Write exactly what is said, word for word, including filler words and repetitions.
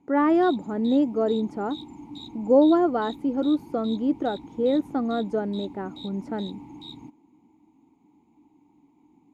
प्राय भन्ने गरिन्छ गोवावासीहरू सङ्गीत र खेलसँग जन्मेका हुन्छन्।